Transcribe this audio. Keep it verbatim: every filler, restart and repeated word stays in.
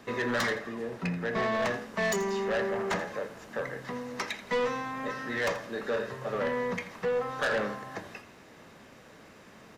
A good memory for you. Right there. She's right behind that. That's perfect. Yes, leave your head. Go this other way. Front room.